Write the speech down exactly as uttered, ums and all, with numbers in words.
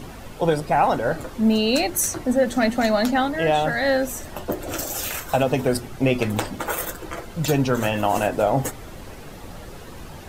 Well, there's a calendar. Neat. Is it a twenty twenty-one calendar? Yeah. It sure is. I don't think there's naked ginger men on it, though.